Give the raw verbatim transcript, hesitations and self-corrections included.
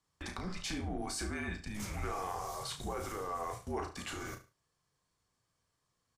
E come dicevo, se vedete una squadra vortice